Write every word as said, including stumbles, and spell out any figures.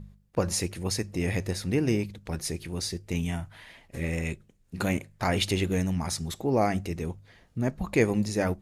Pode ser que você tenha retenção de líquido, pode ser que você tenha, é, ganhe, tá, esteja ganhando massa muscular, entendeu? Não é porque, vamos dizer, ah,